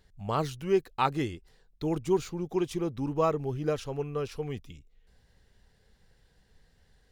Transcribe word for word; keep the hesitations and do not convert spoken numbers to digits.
মাস দুয়েক আগে তোড়জোড় শুরু করেছিল দুর্বার মহিলা সমন্বয় সমিতি